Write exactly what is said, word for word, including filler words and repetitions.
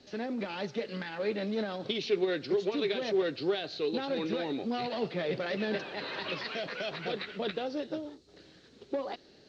And them guys getting married, and you know. He should wear a dress. One of the guys should wear a dress so it looks more normal. Well, okay, but I meant. but, but does it though? Well.